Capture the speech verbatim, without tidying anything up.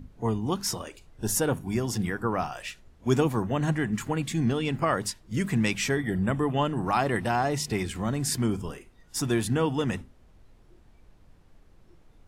or looks like, the set of wheels in your garage. With over one hundred twenty-two million parts, you can make sure your number one ride or die stays running smoothly, so there's no limit